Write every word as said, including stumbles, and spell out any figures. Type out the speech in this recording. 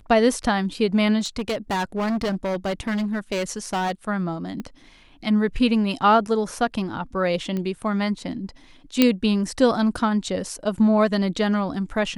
By this time she had managed to get back one dimple by turning her face aside for a moment, and repeating the odd little sucking operation before mentioned, Jude being still unconscious of more than a general impression